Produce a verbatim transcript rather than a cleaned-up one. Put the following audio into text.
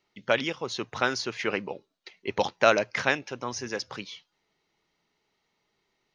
Il vit pâlir ce prince furibond, et porta la crainte dans ses esprits.